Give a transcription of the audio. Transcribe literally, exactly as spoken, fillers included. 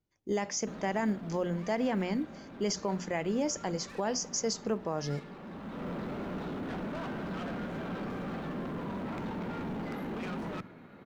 L'acceptaran voluntàriament les confraries a les quals se's propose.